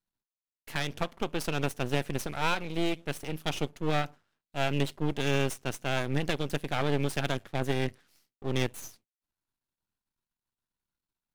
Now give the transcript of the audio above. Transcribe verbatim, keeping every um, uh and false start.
kein Top-Club ist, sondern dass da sehr vieles im Argen liegt, dass die Infrastruktur ähm, nicht gut ist, dass da im Hintergrund sehr viel gearbeitet muss. Er hat halt quasi, ohne jetzt